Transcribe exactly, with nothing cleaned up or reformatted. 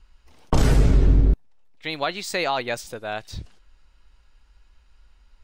Dream, why'd you say ah yes to that?